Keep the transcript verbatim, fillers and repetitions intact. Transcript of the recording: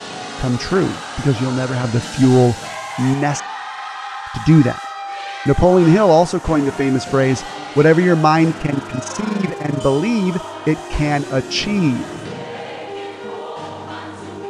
come true because you'll never have the fuel necessary to do that. Napoleon Hill also coined the famous phrase, whatever your mind can conceive and believe, it can achieve.